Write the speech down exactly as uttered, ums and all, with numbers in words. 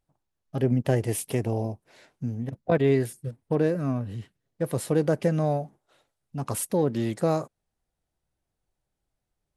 あるみたいですけど、うん、やっぱり、それ、うん、やっぱそれだけの、なんかストーリーが